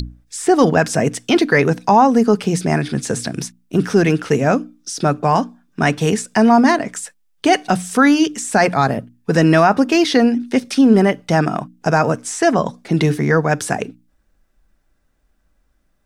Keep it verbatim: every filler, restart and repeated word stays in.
Civil websites integrate with all legal case management systems, including Clio, Smokeball, MyCase, and Lawmatics. Get a free site audit with a no-obligation fifteen-minute demo about what Civil can do for your website.